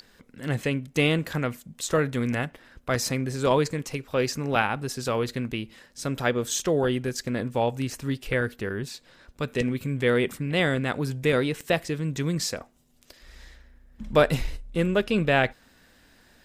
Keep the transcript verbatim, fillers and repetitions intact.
And I think Dan kind of started doing that by saying this is always going to take place in the lab. This is always going to be some type of story that's going to involve these three characters. But then we can vary it from there, and that was very effective in doing so. But in looking back,